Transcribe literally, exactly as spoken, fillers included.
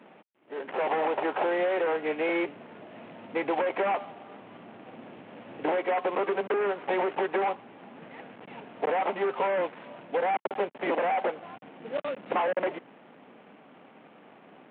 You're in trouble with your Creator, and you need need to wake up. You need to wake up and look in the mirror and see what you're doing. What happened to your clothes? What happened to you? What happened? I want to make you